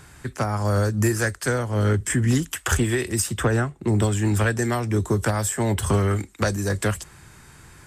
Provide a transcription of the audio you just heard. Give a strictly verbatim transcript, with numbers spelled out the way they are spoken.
par euh, des acteurs euh, publics, privés et citoyens, donc dans une vraie démarche de coopération entre euh, bah, des acteurs qui